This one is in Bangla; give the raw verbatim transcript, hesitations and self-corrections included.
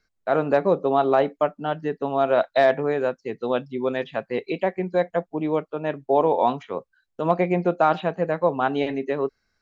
কারণ দেখো, তোমার লাইফ পার্টনার যে তোমার অ্যাড হয়ে যাচ্ছে তোমার জীবনের সাথে, এটা কিন্তু একটা পরিবর্তনের বড় অংশ। তোমাকে কিন্তু তার সাথে দেখো মানিয়ে নিতে হচ্ছে।